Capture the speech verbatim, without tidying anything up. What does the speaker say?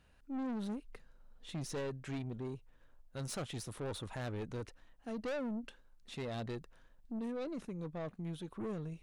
"Music," she said dreamily, and such is the force of habit that "I don't," she added, "know anything about music really."